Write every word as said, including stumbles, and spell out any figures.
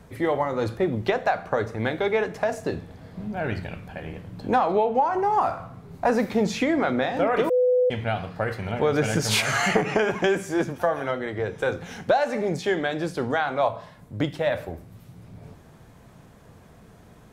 If you're one of those people, get that protein, man. Go get it tested. Nobody's going to pay to get it tested. No, well, why not? As a consumer, man. They're already f***ing out the protein. They're not well, this is true. This is probably not going to get it tested. But as a consumer, man, just to round off, be careful.